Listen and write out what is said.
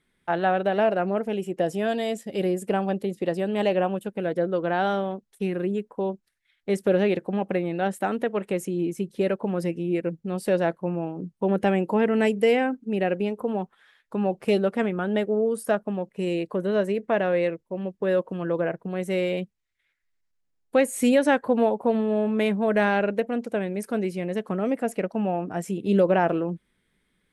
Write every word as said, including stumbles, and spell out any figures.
Ah, la verdad, la verdad, amor, felicitaciones. Eres gran fuente de inspiración. Me alegra mucho que lo hayas logrado. Qué rico. Espero seguir como aprendiendo bastante porque sí, sí quiero como seguir, no sé, o sea, como, como también coger una idea, mirar bien como, como qué es lo que a mí más me gusta, como que cosas así para ver cómo puedo como lograr como ese, pues sí, o sea, como, como mejorar de pronto también mis condiciones económicas. Quiero como así y lograrlo.